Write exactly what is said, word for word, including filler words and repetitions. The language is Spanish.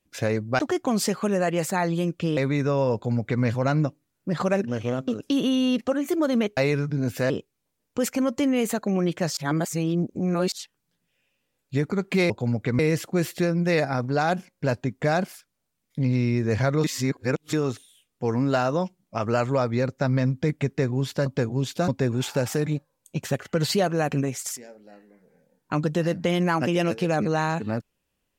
O sea, va... ¿Tú qué consejo le darías a alguien que... He ido como que mejorando. Mejorando. mejorando. Y, y, y por último, dime... A ir, o sea, pues que no tiene esa comunicación así, no es... Yo creo que como que es cuestión de hablar, platicar y dejarlos por un lado, hablarlo abiertamente, qué te gusta, te gusta, no te gusta hacer. Exacto, pero sí hablarles. Sí hablarlo. Aunque te detén, aunque ya no quiera hablar.